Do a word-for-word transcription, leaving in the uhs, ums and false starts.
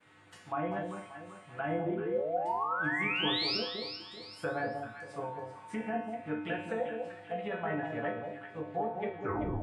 minus ninety is equal to seven. So see that here plus a and here minus a, right? So both get produced.